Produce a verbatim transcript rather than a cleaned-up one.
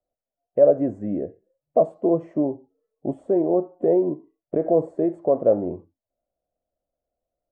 Ela dizia: Pastor Chu, o senhor tem preconceitos contra mim.